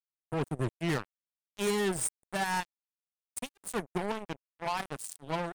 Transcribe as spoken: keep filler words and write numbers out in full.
course of this year is that teams are going to try to slow